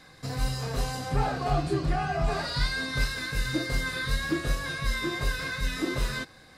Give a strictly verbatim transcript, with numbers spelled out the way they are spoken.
Vamos together.